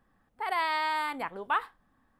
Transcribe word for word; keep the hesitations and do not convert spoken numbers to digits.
ท่าแดนอยากรู้ปะ